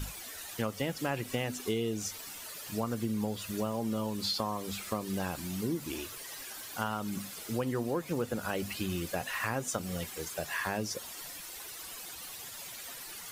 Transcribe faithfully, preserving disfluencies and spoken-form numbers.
you know, Dance Magic Dance is one of the most well-known songs from that movie. Um, when you're working with an I P that has something like this, that has